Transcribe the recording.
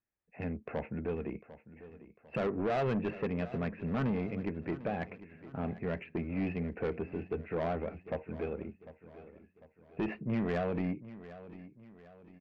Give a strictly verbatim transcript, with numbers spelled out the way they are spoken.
and profitability. So rather than just setting out to make some money and give a bit back, um, you're actually using purpose as the driver of profitability. This new reality